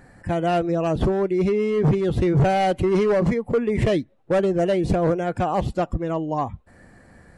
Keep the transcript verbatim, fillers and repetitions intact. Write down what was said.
كلام رسوله في صفاته وفي كل شيء، ولذا ليس هناك أصدق من الله.